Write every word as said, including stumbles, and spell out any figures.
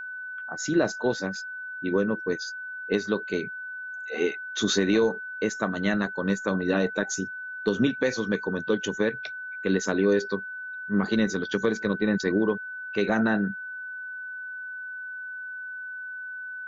así las cosas, y bueno, pues es lo que eh, sucedió esta mañana con esta unidad de taxi. Dos mil pesos me comentó el chofer que le salió esto. Imagínense, los choferes que no tienen seguro, que ganan